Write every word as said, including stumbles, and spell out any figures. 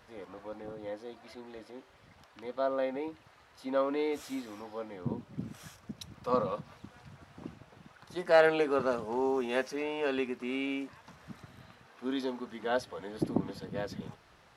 हेर्नुपर्ने हो। यहाँ चाहिँ एक किसिमले चाहिँ नेपाललाई नै चिनाउने चिज हुनुपर्ने हो। तर के कारणले गर्दा हो यहाँ चाहिँ अलिकति टुरिज्मको विकास भने जस्तो हुन सकेको छैन।